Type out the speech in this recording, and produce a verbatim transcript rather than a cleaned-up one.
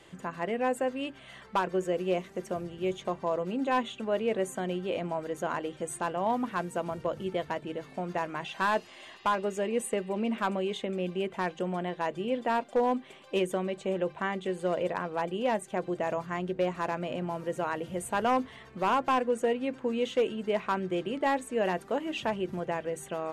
طاهر رضوی برگزاری اختتامیه چهارمین جشنواره رسانه‌ای امام رضا علیه السلام همزمان با عید قدیر قم در مشهد، برگزاری سومین همایش ملی ترجمان قدیر در قم، اعزام چهل و پنج زائر اولی از کبودرآهنگ به حرم امام رضا علیه السلام و برگزاری پویش عید همدلی در زیارتگاه شهید مدرس را